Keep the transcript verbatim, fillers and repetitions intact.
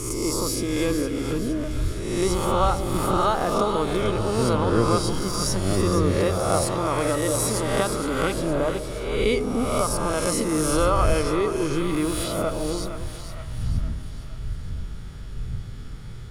son sixième devenir, mais il faudra, il faudra attendre deux mille onze avant de voir son titre s'acquitter de nos têtes parce qu'on a regardé la saison quatre de Breaking Bad et ou parce qu'on a passé des heures à jouer aux jeux vidéo FIFA onze.